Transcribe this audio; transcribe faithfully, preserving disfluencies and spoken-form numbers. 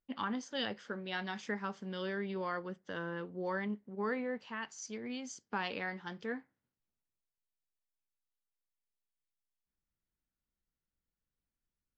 Honestly, like for me, I'm not sure how familiar you are with the Warren Warrior Cat series by Aaron Hunter.